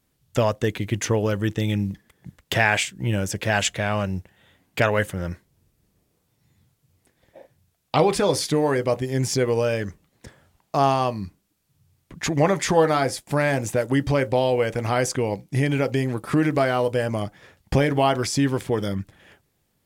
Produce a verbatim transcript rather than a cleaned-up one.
thought they could control everything and cash, you know, it's a cash cow, and got away from them. I will tell a story about the N C double A. Um, one of Troy and I's friends that we played ball with in high school, he ended up being recruited by Alabama, played wide receiver for them.